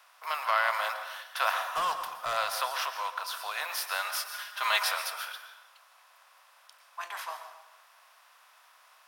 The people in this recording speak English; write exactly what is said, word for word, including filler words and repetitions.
environment to help uh, social workers, for instance, to make sense of it. Wonderful.